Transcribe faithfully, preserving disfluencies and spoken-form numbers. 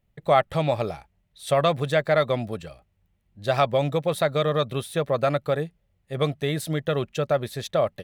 ଏକ ଆଠମହଲା, ଷଡ଼ଭୁଜାକାର ଗମ୍ବୁଜ, ଯାହା ବଙ୍ଗୋପସାଗରର ଦୃଶ୍ୟ ପ୍ରଦାନ କରେ ଏବଂ ତେଇଶ ମିଟର ଉଚ୍ଚତା ବିଶିଷ୍ଟ ଅଟେ ।